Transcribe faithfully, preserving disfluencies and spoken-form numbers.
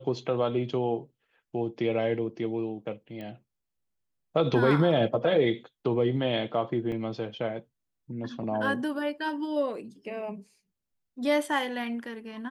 Coaster वाली जो वो होती है, राइड होती है, वो करनी है। हाँ, दुबई में हाँ है, पता है, एक दुबई में है, काफी फेमस है शायद, तुमने सुना अ, हो। दुबई का वो यस आइलैंड करके ना।